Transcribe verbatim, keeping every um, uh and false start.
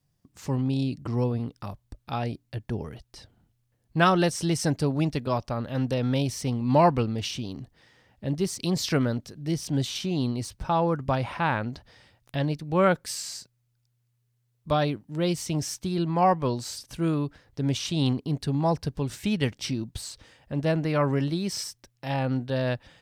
for me growing up. I adore it. Now let's listen to Wintergatan and the amazing Marble Machine. And this instrument, this machine, is powered by hand, and it works by raising steel marbles through the machine into multiple feeder tubes, and then they are released and uh,